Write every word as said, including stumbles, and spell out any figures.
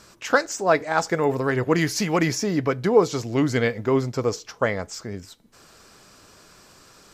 Trent's like asking over the radio, what do you see? What do you see? But Duo's just losing it and goes into this trance. He's